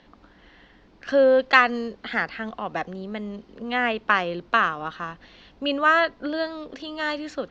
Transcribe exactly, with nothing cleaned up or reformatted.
คือการหาทางออกแบบนี้มันง่ายไปหรือเปล่าอะคะมินว่าเรื่องที่ง่ายที่สุด